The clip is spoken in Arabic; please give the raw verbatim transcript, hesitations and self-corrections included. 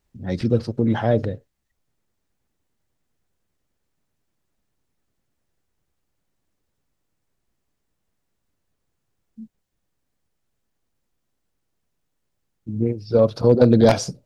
هيفيدك في كل حاجة. بالظبط، هو ده اللي بيحصل.